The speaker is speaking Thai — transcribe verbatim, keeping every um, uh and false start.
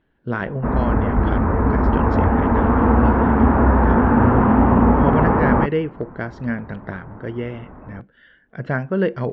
หลายองค์กรเนี่ยขาดโฟกัสจนเสียหายด้านรายนะครับพอพนักงานไม่ได้โฟกัสงานต่างๆก็แย่นะครับอาจารย์ก็เลยเอา